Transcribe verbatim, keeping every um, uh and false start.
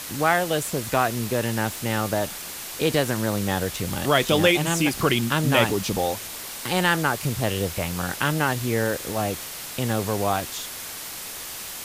wireless has gotten good enough now that it doesn't really matter too much. Right, the latency is pretty I'm negligible. Not, and I'm not competitive gamer. I'm not here, like, in Overwatch